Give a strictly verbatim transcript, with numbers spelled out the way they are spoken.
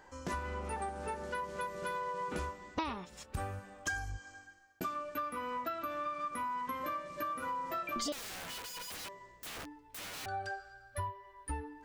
F G